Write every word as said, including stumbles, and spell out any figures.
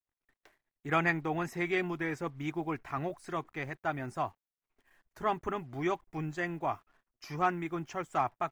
이런 행동은 세계 무대에서 미국을 당혹스럽게 했다면서 트럼프는 무역 분쟁과 주한미군 철수 압박